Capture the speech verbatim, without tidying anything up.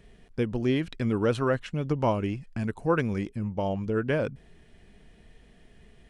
They believed in the resurrection of the body and accordingly embalmed their dead.